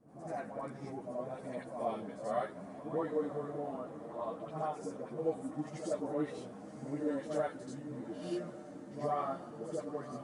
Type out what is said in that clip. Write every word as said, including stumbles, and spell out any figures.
Where you're going on uh, a concept that hopefully gives you separation. When you're in traffic, so you can shift, drive, or separation.